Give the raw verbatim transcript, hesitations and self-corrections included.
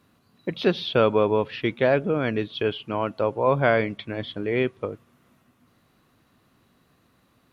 It's a suburb of Chicago and is just north of O'Hare International Airport.